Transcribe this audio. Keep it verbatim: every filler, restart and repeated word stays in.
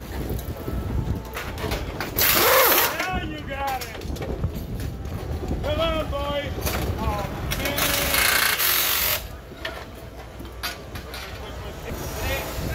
Now you got it. Come on, boy. Oh, man.